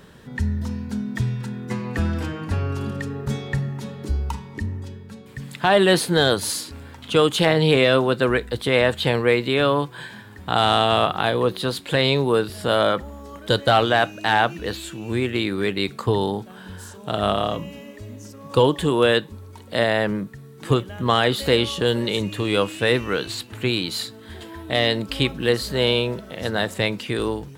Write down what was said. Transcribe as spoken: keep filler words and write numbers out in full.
Hi listeners, Joe Chan here with the J F Chan Radio. Uh, I was just playing with uh, the Dalab app. It's really, really cool. Uh, go to it and put my station into your favorites, please. And keep listening, and I thank you.